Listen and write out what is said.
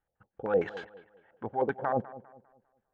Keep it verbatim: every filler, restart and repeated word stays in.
place. Before the con